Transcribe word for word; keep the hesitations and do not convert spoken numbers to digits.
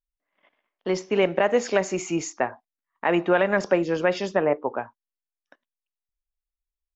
L'estil emprat és classicista, habitual en els Països Baixos de l'època.